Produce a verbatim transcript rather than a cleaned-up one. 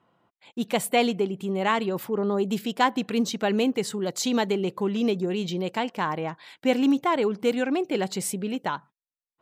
I castelli dell'itinerario furono edificati principalmente sulla cima delle colline di origine calcarea per limitare ulteriormente l'accessibilità.